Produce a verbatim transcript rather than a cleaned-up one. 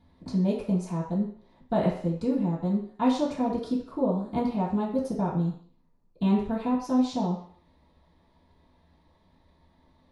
to make things happen, but if they do happen, I shall try to keep cool and have my wits about me. And perhaps I shall."